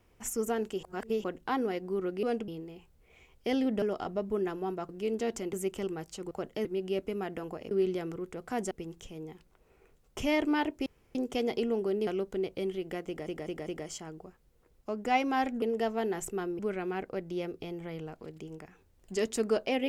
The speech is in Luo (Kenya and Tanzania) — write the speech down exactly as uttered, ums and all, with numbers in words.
Susan Kihika kod Anne Waiguru gi wand mine. Eliud Olo Ababu na Mwamba gin jotend Ezekiel Machogu kod migepe madongo e William Ruto ka japiny Kenya. Ker mar piny Kenya iluongo ni jalupne en Rigathi Gachagua. Ogai mar Governors ma bura mar O D M en Raila Odinga. Jotugo Eric